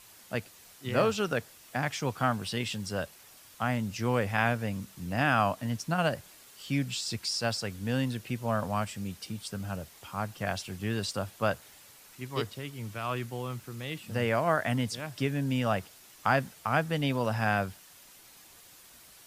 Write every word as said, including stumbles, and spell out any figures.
Like, yeah. those are the actual conversations that I enjoy having now. And it's not a huge success. Like, millions of people aren't watching me teach them how to podcast or do this stuff, but people it, are taking valuable information. They are. And it's yeah. given me, like, I've, I've been able to have